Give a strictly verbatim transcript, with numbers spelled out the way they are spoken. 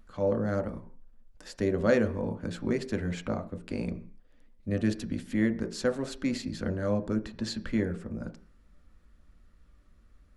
Colorado. The state of Idaho has wasted her stock of game, and it is to be feared that several species are now about to disappear from that